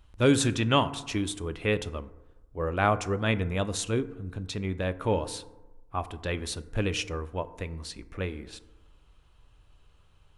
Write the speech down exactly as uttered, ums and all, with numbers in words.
Those who did not choose to adhere to them were allowed to remain in the other sloop and continue their course, after Davis had pillaged her of what things he pleased.